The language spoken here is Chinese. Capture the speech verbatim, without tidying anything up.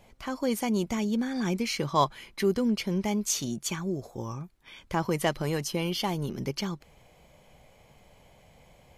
他会在你大姨妈来的时候主动承担起家务活，他会在朋友圈晒你们的照片。